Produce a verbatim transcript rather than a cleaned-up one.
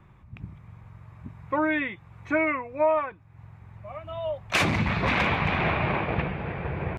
Three, two, one. Arnold.